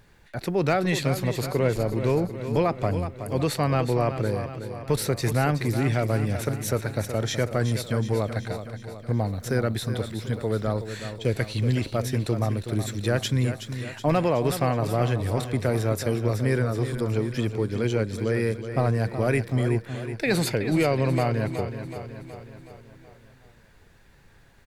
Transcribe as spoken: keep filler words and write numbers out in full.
A to bolo dávnejšie, len som na to skoro aj zabudol. Bola pani. Odoslaná bola pre v podstate známky zlyhávania srdca, taká staršia pani, s ňou bola taká normálna dcéra, by som to slušne povedal, že aj takých milých pacientov máme, ktorí sú vďační. A ona bola odoslaná na zváženie hospitalizácia, už bola zmierená s osudom, že určite pôjde ležať, zleje, mala nejakú arytmiu. Tak ja som sa jej ujal normálne ako